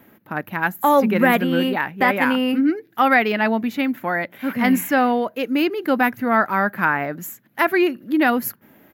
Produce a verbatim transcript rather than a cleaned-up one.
podcasts Already? to get into the mood. Yeah, yeah, Bethany? yeah. Mm-hmm. Already, and I won't be shamed for it. Okay. And so it made me go back through our archives. Every, you know,